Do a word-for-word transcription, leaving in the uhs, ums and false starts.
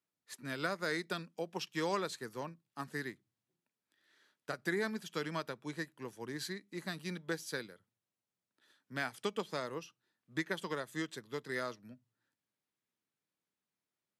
στην Ελλάδα ήταν, όπως και όλα σχεδόν, ανθυρή. Τα τρία μυθιστορήματα που είχα κυκλοφορήσει είχαν γίνει best seller. Με αυτό το θάρρος μπήκα στο γραφείο της εκδότριάς μου